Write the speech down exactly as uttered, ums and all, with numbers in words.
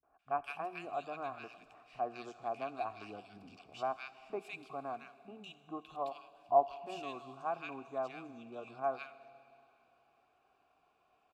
قطعا یه آدم اهل تجربه کردن و اهل یادگیری میشه و فکر میکنم این دوتا آپشن رو رو هر نوجوانی یا رو هر